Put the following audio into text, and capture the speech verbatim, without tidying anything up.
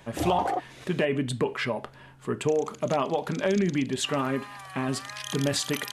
I flock to David's bookshop for a talk about what can only be described as domestic